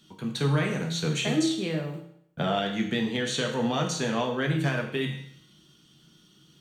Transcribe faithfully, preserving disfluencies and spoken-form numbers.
Welcome to Ray and Associates. Thank you. Uh, you've been here several months and already had a big